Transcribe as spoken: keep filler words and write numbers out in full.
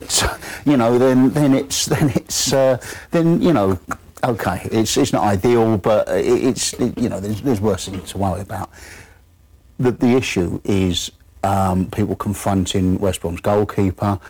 you know, then then it's then it's uh, then you know, okay, it's it's not ideal, but it's it, you know, there's there's worse things to worry about. The the issue is um, people confronting West Brom's goalkeeper.